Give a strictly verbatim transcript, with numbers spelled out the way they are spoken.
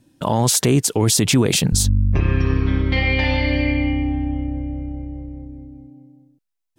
all states or situations.